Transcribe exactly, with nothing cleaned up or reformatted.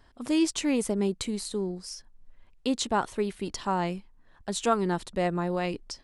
Of these trees I made two stools, each about three feet high, and strong enough to bear my weight.